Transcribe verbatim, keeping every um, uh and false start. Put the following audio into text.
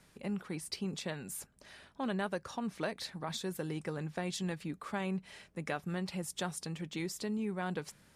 increased tensions. On another conflict, Russia's illegal invasion of Ukraine, the government has just introduced a new round of